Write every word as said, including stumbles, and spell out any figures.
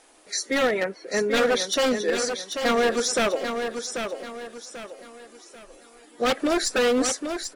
experience and notice changes, however subtle. Like most things,